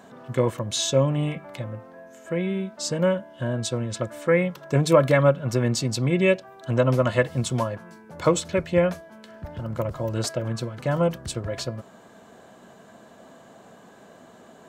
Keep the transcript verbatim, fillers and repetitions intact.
Go from Sony Gamut three, Cine, and Sony S Log three, DaVinci Wide Gamut and DaVinci Intermediate. And then I'm gonna head into my post clip here, and I'm gonna call this DaVinci Wide Gamut to Rec seven.